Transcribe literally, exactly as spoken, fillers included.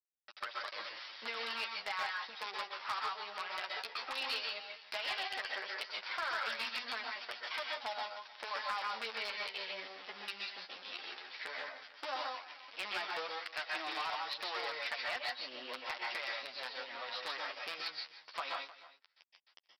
knowing that people would probably wind up equating Diana's characteristics to her and using her as a temple for how women in the news would be viewed. Sure. Well, in my book, you know, a lot of the story of Chayefsky and Chayefsky is, you know, a story like his fight